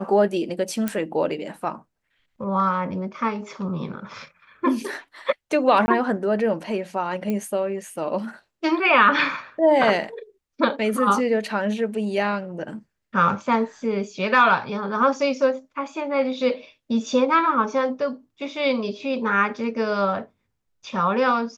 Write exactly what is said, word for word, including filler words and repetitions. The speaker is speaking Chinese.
锅底那个清水锅里边放。哇，你们太聪明了，就网上有很多这种配方，你可以搜一搜。真的呀？对，每次去好，就尝试不一样的。好，下次学到了，然后然后所以说他现在就是以前他们好像都就是你去拿这个调料